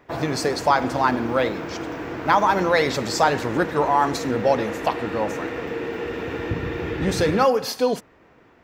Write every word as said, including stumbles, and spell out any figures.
Continue to say it's five until I'm enraged. Now that I'm enraged, I've decided to rip your arms from your body and fuck your girlfriend. You say, no, it's still